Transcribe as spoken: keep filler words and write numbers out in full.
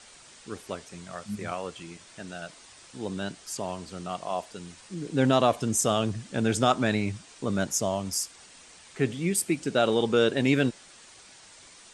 reflecting our mm-hmm. theology, and that lament songs are not often, they're not often sung, and there's not many lament songs. Could you speak to that a little bit? And even